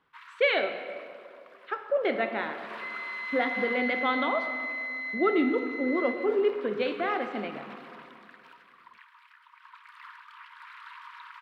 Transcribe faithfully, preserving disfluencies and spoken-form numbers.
Seul hakkunde Dakar place de l'indépendance woni nokku wuro hollipto jeytaare Sénégal